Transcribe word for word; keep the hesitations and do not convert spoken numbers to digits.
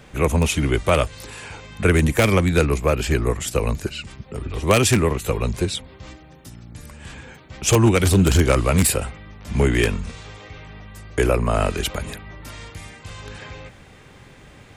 El micrófono sirve para reivindicar la vida en los bares y en los restaurantes. Los bares y los restaurantes son lugares donde se galvaniza muy bien el alma de España.